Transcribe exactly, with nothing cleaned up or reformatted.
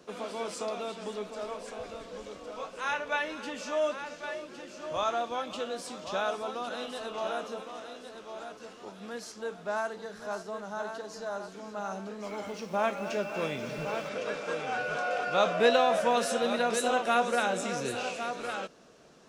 رفقا سادات بزرگتران اربعین که شد کاروان که رسید کربلا این عبارت مثل برگ خزان هر کسی از اون محمل نقا خوشو پرت میکرد پایین و بلا فاصله میرفت سر قبر عزیزش.